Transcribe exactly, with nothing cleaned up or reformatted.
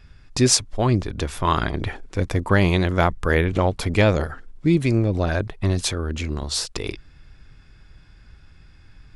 disappointed to find that the grain evaporated altogether, leaving the lead in its original state.